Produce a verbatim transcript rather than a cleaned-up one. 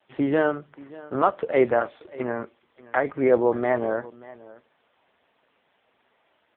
decision not to aid us in an agreeable manner